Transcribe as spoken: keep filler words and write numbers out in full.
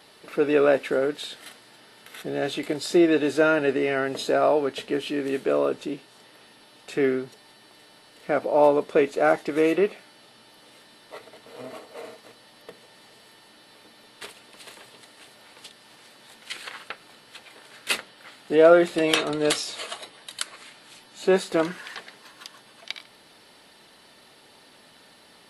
for the electrodes. And as you can see, the design of the iron cell, which gives you the ability to have all the plates activated. The other thing on this system